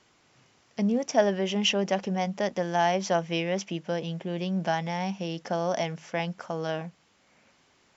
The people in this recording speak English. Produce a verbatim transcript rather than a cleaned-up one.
a new television show documented the lives of various people including Bani Haykal and Frank Cloutier